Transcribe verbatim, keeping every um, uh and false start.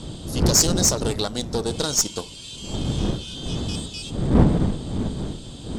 Modificaciones al reglamento de tránsito.